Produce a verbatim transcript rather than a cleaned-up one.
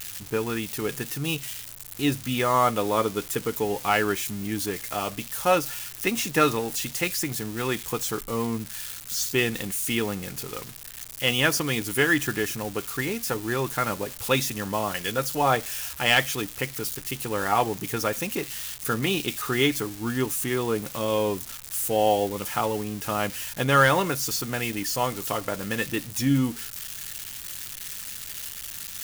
ability to it that to me is beyond a lot of the typical Irish music, uh, because I think she does, she takes things and really puts her own spin and feeling into them. And you have something that's very traditional, but creates a real kind of like place in your mind. And that's why I actually picked this particular album, because I think it, for me, it creates a real feeling of fall and of Halloween time. And there are elements to so many of these songs we'll talk about in a minute that do